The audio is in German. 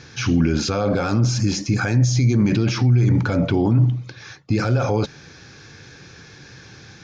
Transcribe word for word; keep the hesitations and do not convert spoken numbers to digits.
Schule Sargans ist die einzige Mittelschule im Kanton, die alle Aus